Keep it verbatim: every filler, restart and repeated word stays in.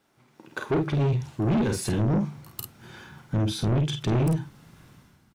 quickly reassemble. I'm sorry today